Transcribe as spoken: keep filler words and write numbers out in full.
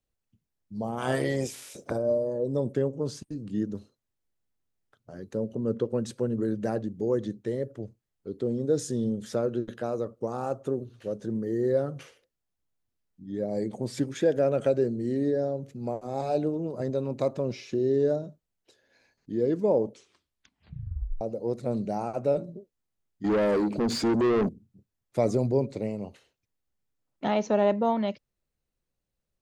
mas eh, não tenho conseguido. Ah, Então, como eu estou com disponibilidade boa de tempo, eu estou indo assim, saio de casa quatro, quatro e meia, e aí consigo chegar na academia, malho, ainda não está tão cheia, e aí volto. Outra andada, e aí consigo fazer um bom treino. Ah, esse horário é bom, né?